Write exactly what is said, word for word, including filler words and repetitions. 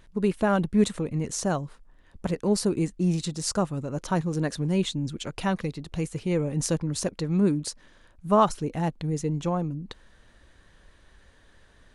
will be found beautiful in itself, but it also is easy to discover that the titles and explanations, which are calculated to place the hero in certain receptive moods, vastly add to his enjoyment.